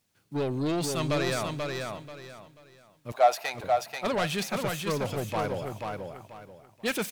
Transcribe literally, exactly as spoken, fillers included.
will rule will somebody, rule out. somebody out of God's kingdom. God's kingdom. Otherwise, you just have Otherwise, to throw the whole Bible out. You have to